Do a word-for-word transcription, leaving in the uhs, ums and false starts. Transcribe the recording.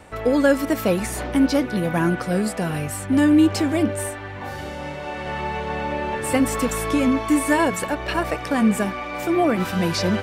all over the face and gently around closed eyes. No need to rinse. Sensitive skin deserves a perfect cleanser. For more information,